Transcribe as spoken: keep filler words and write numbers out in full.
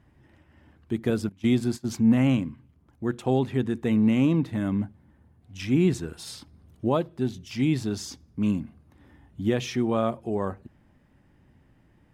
because of Jesus' name. We're told here that they named him Jesus. What does Jesus mean? Yeshua or